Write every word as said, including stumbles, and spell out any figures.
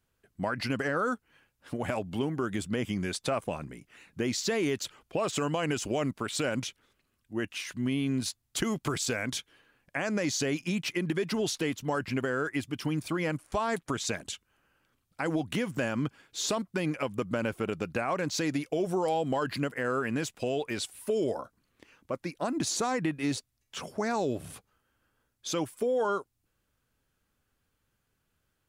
Margin of error? Well, Bloomberg is making this tough on me. They say it's plus or minus one percent, which means two percent. And they say each individual state's margin of error is between three and five percent. I will give them something of the benefit of the doubt and say the overall margin of error in this poll is four. But the undecided is twelve. So four